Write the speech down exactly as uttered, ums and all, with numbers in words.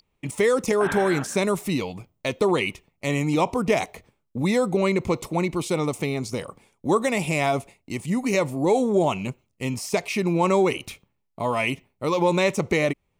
in fair territory in center field at the rate, and in the upper deck, we are going to put twenty percent of the fans there. We're going to have, if you have row one in section one oh eight, all right, or, well, that's a bad,